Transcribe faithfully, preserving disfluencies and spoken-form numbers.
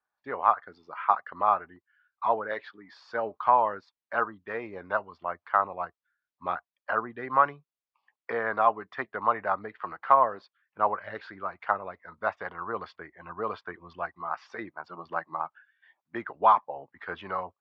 still hot because it's a hot commodity. I would actually sell cars every day, and that was like kind of like my everyday money. And I would take the money that I make from the cars, and I would actually like kind of like invest that in real estate. And the real estate was like my savings. It was like my big whoppo because you know